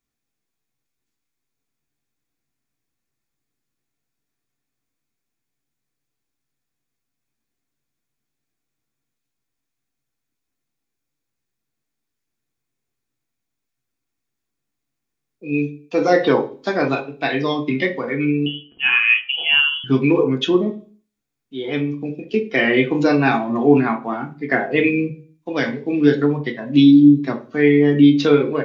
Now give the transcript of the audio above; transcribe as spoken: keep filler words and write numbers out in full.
Ừ, thật ra kiểu chắc là dạ, tại do tính cách của em hướng nội một chút ấy, thì em không không thích cái không gian nào nó ồn ào quá, kể cả em không phải một công việc đâu mà kể cả đi cà phê đi chơi cũng vậy.